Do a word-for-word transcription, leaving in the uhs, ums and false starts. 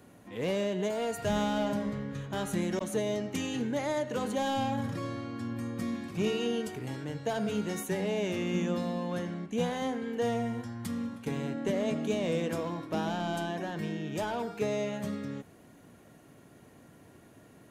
Él está a cero centímetros ya. Incrementa mi deseo, entiende que te quiero para mí, aunque